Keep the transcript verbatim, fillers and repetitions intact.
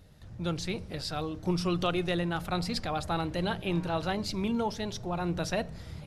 Doncs sí, és el consultori d'Helena Francis, que va estar en antena entre els anys mil nou-cents quaranta-set